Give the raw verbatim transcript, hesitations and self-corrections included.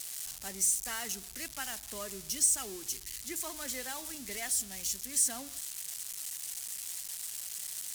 para estágio preparatório de saúde. De forma geral, o ingresso na instituição